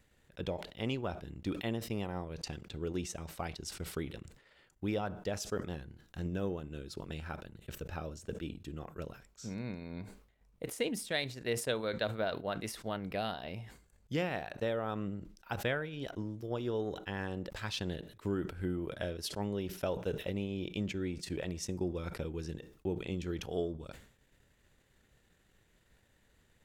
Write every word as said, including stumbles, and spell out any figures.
Adopt any weapon, do anything in our attempt to release our fighters for freedom. We are desperate men, and no one knows what may happen if the powers that be do not relax. Mm. It seems strange that they're so worked up about one, this one guy. Yeah, they're um, a very loyal and passionate group who uh, strongly felt that any injury to any single worker was an well, injury to all workers.